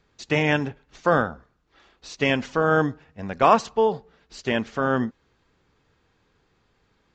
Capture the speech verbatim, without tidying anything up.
Stand firm. Stand firm in the gospel. Stand firm